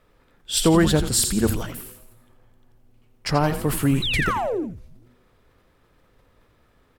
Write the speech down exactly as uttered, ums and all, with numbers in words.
Stories at the speed of life. Try for free today.